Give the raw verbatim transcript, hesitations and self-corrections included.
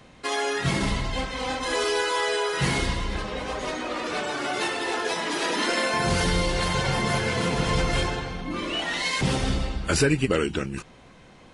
اثری که برایتان میخونم